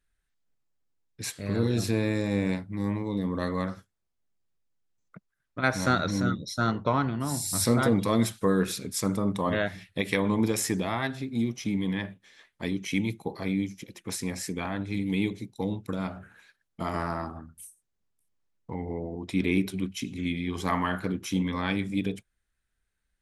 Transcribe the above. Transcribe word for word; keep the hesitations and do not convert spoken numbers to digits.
É, Depois é. Não, não vou lembrar agora. não é Não, San, San, não- San Antônio, não? A Santo cidade? Antônio Spurs, é de Santo Antônio. É. É que é o nome da cidade e o time, né? Aí o time, co- aí, o- tipo assim, a cidade meio que compra a, o direito do, ti- de usar a marca do time lá e vira, tipo,